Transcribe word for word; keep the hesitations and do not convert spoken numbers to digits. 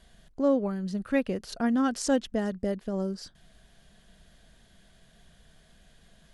Glowworms and crickets are not such bad bedfellows.